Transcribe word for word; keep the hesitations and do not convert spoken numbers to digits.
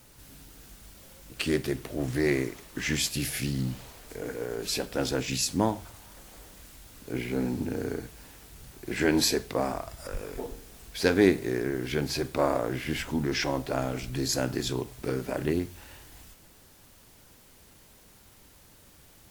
qui est éprouvé justifie euh, certains agissements, je ne, je ne sais pas. Euh, vous savez, euh, je ne sais pas jusqu'où le chantage des uns des autres peuvent aller.